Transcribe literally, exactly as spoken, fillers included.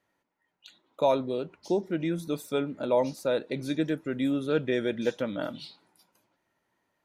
Colbert co-produced the film alongside executive producer David Letterman.